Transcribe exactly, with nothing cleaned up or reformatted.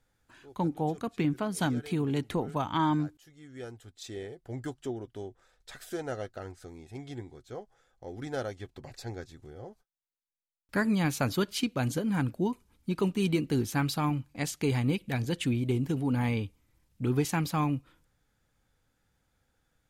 củng cố các biện pháp giảm thiểu lệ thuộc vào arm. Các nhà sản xuất chip bán dẫn Hàn Quốc như công ty điện tử Samsung, ét ca Hynix đang rất chú ý đến thương vụ này. Đối với Samsung,